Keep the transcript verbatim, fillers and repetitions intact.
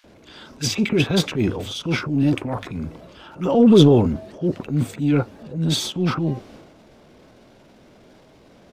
The secret history of social networking, and always on hope and fear in the social